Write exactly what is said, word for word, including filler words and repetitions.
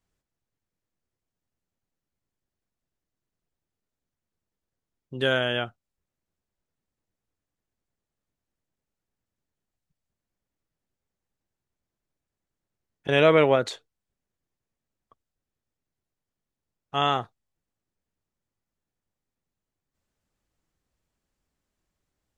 Ya, ya, ya. En el Overwatch. Ah,